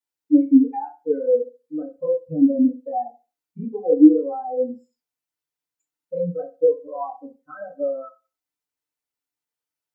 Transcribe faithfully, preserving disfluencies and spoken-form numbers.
maybe after, like post-pandemic, that people will utilize things like Filter Off as kind of a